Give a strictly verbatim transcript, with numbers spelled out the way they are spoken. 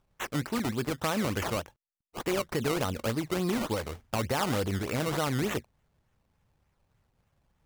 included with your Prime membership. Stay up to date on everything newsworthy by downloading the Amazon Music